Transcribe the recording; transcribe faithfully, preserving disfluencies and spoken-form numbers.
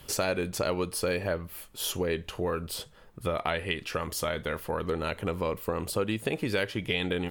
sides, I would say, have swayed towards the I hate Trump side, therefore they're not going to vote for him. So do you think he's actually gained any